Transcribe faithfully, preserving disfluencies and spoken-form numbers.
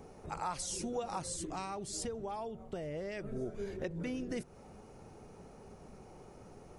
A sua, a, a, o seu alter ego é bem definido.